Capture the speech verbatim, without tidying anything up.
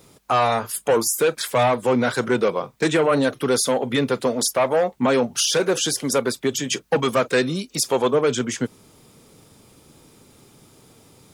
a w Polsce trwa wojna hybrydowa. Te działania, które są objęte tą ustawą, mają przede wszystkim zabezpieczyć obywateli i spowodować, żebyśmy